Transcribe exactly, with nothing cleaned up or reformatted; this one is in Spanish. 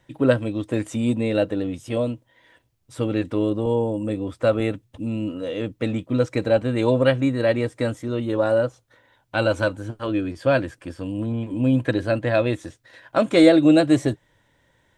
películas, me gusta el cine, la televisión. Sobre todo me gusta ver mm, eh, películas que traten de obras literarias que han sido llevadas a las artes audiovisuales, que son muy, muy interesantes a veces, aunque hay algunas decepciones.